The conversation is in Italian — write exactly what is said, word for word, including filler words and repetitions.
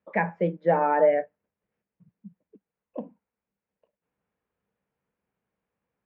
Cazzeggiare.